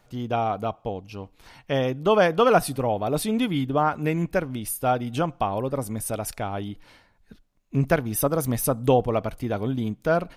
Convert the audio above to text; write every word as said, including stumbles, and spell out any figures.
Da, da appoggio. Eh, dove, dove la si trova? La si individua nell'intervista di Giampaolo trasmessa da Sky, intervista trasmessa dopo la partita con l'Inter,